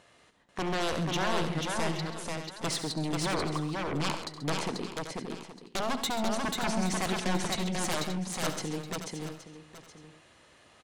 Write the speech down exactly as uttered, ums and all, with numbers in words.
The mayor and Giant had said this was New York, not Italy. And not too much the cousin said it himself bitterly.